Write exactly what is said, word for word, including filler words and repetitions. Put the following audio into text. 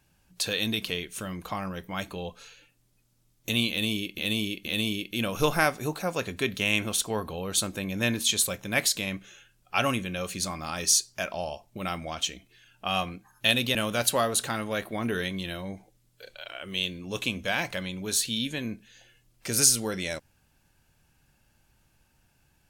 to indicate from Connor McMichael. Any, any, any, any, you know, he'll have, he'll have like a good game. He'll score a goal or something. And then it's just like the next game, I don't even know if he's on the ice at all when I'm watching. Um, and again, you know, that's why I was kind of like wondering, you know, I mean, looking back, I mean, was he even, because this is where the